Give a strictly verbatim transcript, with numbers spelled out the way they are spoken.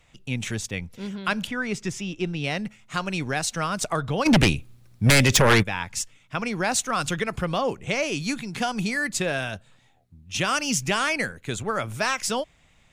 Interesting. Mm-hmm. I'm curious to see in the end how many restaurants are going to be mandatory vax. How many restaurants are going to promote, hey, you can come here to Johnny's Diner because we're a vax only